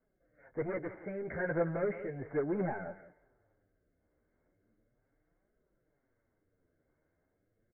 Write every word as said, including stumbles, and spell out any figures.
that he had the same kind of emotions that we have.